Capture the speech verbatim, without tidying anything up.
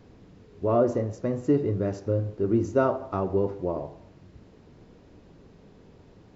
while it's an expensive investment the result are worthwhile